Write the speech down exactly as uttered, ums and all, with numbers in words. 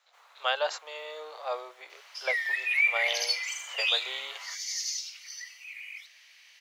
My last meal, I will be like to eat with my family.